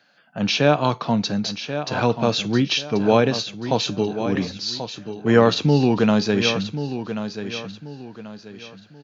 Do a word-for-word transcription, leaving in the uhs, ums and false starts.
and share our content and share to help us reach the widest possible audience. We are a small organization.